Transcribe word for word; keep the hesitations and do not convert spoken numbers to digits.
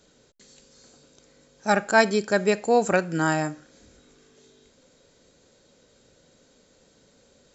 аркадий кобяков родная